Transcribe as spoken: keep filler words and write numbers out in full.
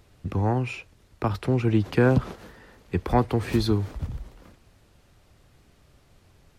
Branche, partons joli cœur, et prends ton fuseau.